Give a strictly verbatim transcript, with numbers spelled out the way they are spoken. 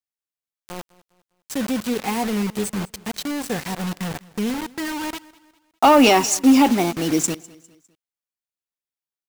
So did you add any Disney touches or have any kind of theme for your wedding? Oh yes, we had many Disney